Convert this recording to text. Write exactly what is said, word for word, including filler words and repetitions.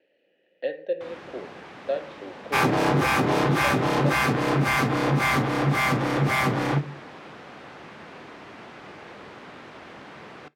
Anthony Poon, Tan Soo Khoon.